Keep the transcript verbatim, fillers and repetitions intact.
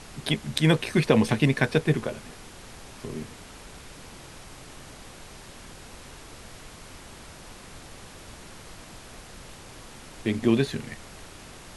気、気の利く人はもう先に買っちゃってるからね。そういう。勉強ですよね。